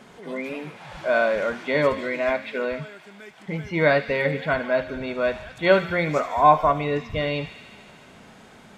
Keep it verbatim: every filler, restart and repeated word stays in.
Green, uh, or Gerald Green actually. You can see right there, he's trying to mess with me, but Gerald Green went off on me this game.